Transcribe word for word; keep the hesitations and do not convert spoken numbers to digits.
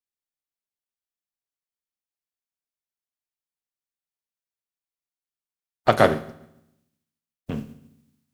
明るい。うん。